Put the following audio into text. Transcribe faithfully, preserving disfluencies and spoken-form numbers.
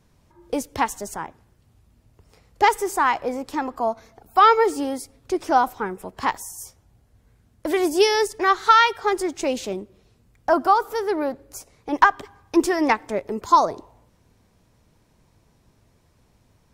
is pesticide. Pesticide is a chemical that farmers use to kill off harmful pests. If it is used in a high concentration, it will go through the roots and up into the nectar and pollen.